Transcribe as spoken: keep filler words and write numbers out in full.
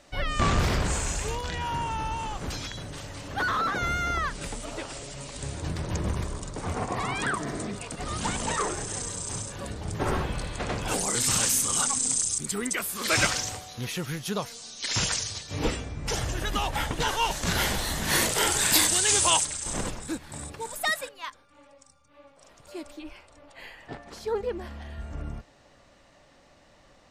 我儿子还死了，你就应该死在这儿。你是不是知道什么？向前走，往后，往那边跑。我不相信你，铁皮，兄弟们，